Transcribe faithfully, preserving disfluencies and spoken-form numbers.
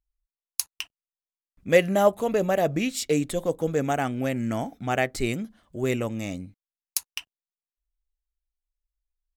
Medna okombe mar abich ei tok okombe mar ang'wen no marateng' welo ng'eny